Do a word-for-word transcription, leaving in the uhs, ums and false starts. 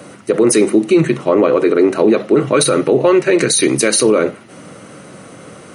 日本政府堅決捍衛我哋嘅領土，日本海上保安廳嘅船隻數量